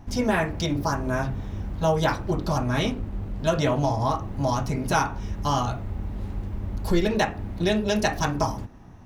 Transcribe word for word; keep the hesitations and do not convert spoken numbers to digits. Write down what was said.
ที่แมนกินฟันนะเราอยากอุดก่อนไหมแล้วเดี๋ยวหมอหมอถึงจะเอ่อคุยเรื่องดัดเรื่องเรื่องจัดฟันต่อ